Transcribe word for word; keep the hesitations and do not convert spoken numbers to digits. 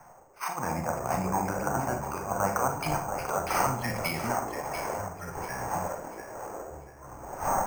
Vor der Wiedervereinigung des Landes wurde Boykott, Boykott von Südvietnam.